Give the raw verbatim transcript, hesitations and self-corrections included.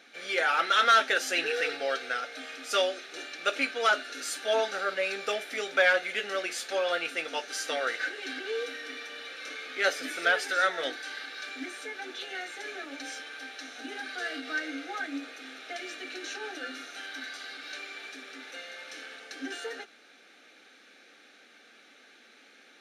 Yeah, I'm, I'm not gonna say anything more than that. So, the people that spoiled her name, don't feel bad. You didn't really spoil anything about the story. Yes, it's the Master Emerald. The seven Chaos Emeralds, unified by one that is the controller. The seven...